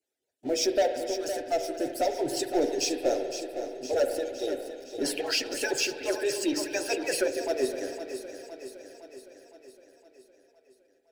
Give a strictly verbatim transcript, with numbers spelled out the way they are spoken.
Мы считаем сто восемнадцатый псалом сегодня считаем, брат Сергей, и сто шестьдесят четвёртый стих. Себя записывайте маленько.